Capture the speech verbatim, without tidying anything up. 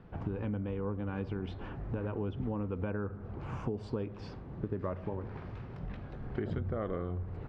the M M A organizers that that was one of the better full slates that they brought forward. They sent out a